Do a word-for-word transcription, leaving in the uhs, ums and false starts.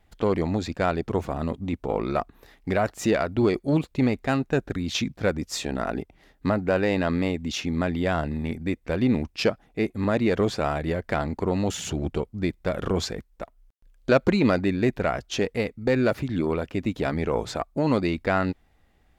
repertorio musicale profano di Polla, grazie a due ultime cantatrici tradizionali, Maddalena Medici Malianni, detta Linuccia, e Maria Rosaria Cancro Mossuto, detta Rosetta. La prima delle tracce è Bella figliuola che ti chiami Rosa, uno dei canti